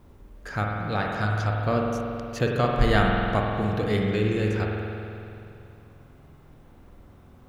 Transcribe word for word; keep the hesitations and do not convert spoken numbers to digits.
ครับหลายครั้งครับก็เชิดก็พยายามปรับปรุงตัวเองเรื่อยๆครับ